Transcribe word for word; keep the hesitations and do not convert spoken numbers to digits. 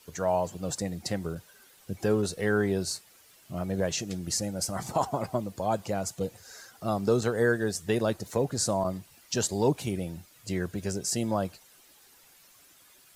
draws with no standing timber, that those areas, uh, maybe I shouldn't even be saying this on, our, on the podcast, but um, those are areas they like to focus on just locating deer, because it seemed like